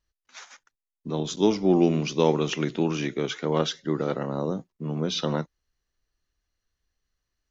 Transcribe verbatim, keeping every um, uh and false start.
Dels dos volums d'obres litúrgiques que va escriure a Granada, només se n'ha conservat un.